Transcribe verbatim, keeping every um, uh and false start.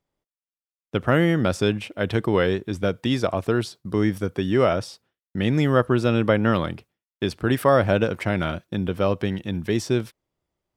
The primary message I took away is that these authors believe that the U S, mainly represented by Neuralink, is pretty far ahead of China in developing invasive